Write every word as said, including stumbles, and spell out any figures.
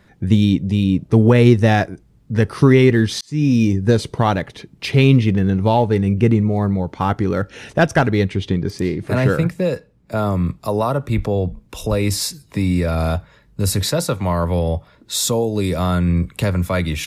the the the way that the creators see this product changing and evolving and getting more and more popular. That's got to be interesting to see for and sure. I think that um, a lot of people place the uh, the success of Marvel solely on Kevin Feige's